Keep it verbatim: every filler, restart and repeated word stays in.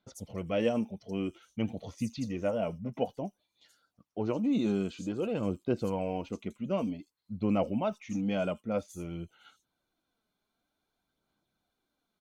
contre le Bayern, contre, même contre City, des arrêts à bout portant. Aujourd'hui, euh, je suis désolé, hein, peut-être ça va en choquer plus d'un, mais Donnarumma, tu le mets à la place euh,